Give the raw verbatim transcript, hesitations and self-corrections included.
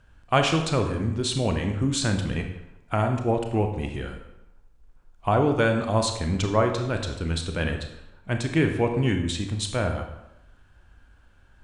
I shall tell him this morning who sent me and what brought me here. I will then ask him to write a letter to Mister Bennet and to give what news he can spare.